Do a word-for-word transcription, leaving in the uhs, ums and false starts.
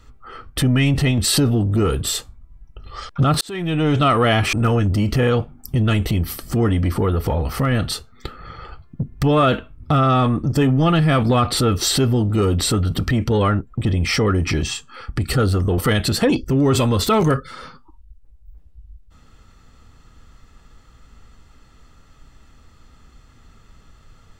to maintain civil goods. I'm not saying that it was not rational, know in detail in nineteen forty before the fall of France, but um, they want to have lots of civil goods so that the people aren't getting shortages because of the France says, hey, the war's almost over.